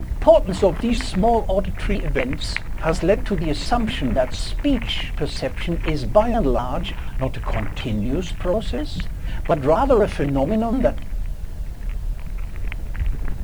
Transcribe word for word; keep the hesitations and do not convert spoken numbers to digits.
Importance of these small auditory events has led to the assumption that speech perception is by and large not a continuous process, but rather a phenomenon that